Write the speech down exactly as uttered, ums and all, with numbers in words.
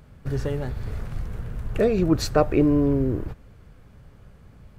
Design. Okay, he would stop in